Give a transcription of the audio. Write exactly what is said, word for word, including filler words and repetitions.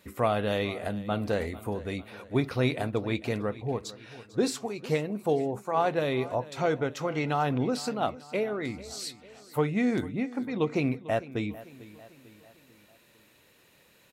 Friday and Monday for the weekly and the weekend reports. This weekend for Friday, October twenty-ninth, listen up, Aries. For you, you can be looking at the